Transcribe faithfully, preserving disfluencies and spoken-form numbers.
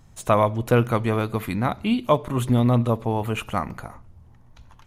Stała butelka białego wina i opróżniona do połowy szklanka.